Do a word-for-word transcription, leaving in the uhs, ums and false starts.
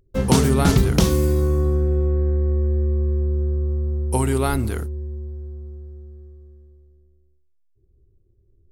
Audiollander. Audiollander.